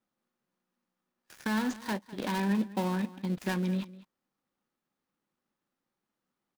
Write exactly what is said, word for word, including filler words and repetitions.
France had the iron ore and Germany